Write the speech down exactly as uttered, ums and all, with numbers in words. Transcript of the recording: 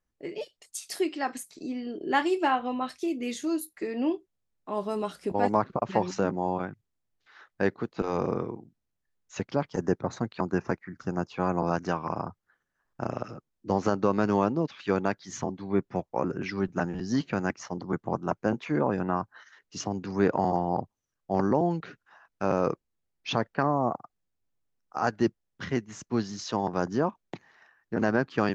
des petits trucs là, parce qu'il arrive à remarquer des choses que nous, on remarque On pas remarque pas spécialement. forcément, ouais. Bah, écoute, euh, c'est clair qu'il y a des personnes qui ont des facultés naturelles, on va dire, euh, euh, dans un domaine ou un autre. Il y en a qui sont doués pour euh, jouer de la musique, il y en a qui sont doués pour de la peinture, il y en a qui sont doués en, en langue. Euh, Chacun a des prédispositions, on va dire. Il y en a même qui ont